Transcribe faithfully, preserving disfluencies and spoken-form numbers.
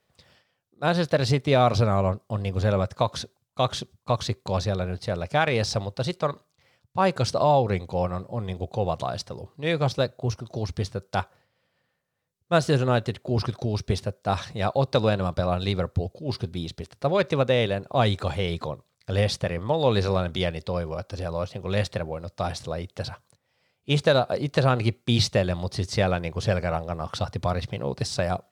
Manchester City ja Arsenal on, on niin kuin selvät kaksi, kaksi kaksikkoa siellä nyt siellä kärjessä, mutta sitten on paikasta aurinkoon on, on niin kuin kova taistelu. Newcastle kuusikymmentäkuusi pistettä, Manchester United kuusikymmentäkuusi pistettä ja ottelu enemmän pelaajan Liverpool kuusikymmentäviisi pistettä. Voittivat eilen aika heikon Leicesterin. Mulla oli sellainen pieni toivo, että siellä olisi niin kuin Leicester voinut taistella itsensä. Itsensä ainakin pisteelle, mutta sitten siellä niin kuin selkäranka naksahti parissa minuutissa ja